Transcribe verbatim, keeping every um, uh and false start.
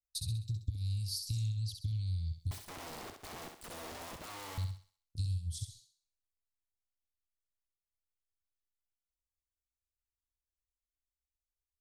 en tu país tienes para pues, de la música?